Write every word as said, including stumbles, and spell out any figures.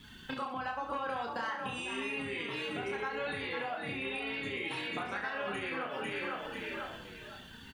Como la cocorota y va a sacar los libros y va a sacar los libros, libros, libros.